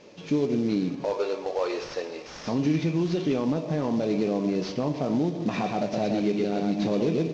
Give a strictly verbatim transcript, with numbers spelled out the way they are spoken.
جرمی قابل مقایسه نیست. همونجوری که روز قیامت پیامبر گرامی اسلام فرمود محبت علی ابن ابی طالب